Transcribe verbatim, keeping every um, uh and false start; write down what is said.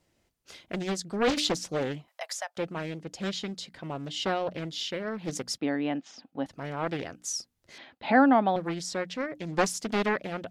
And he has graciously accepted my invitation to come on the show and share his experience with my audience. Paranormal researcher, investigator, and